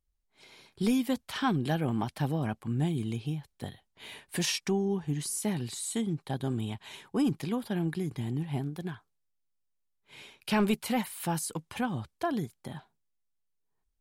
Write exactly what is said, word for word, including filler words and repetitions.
Livet handlar om att ta vara på möjligheter, förstå hur sällsynta de är och inte låta dem glida en ur händerna. Kan vi träffas och prata lite?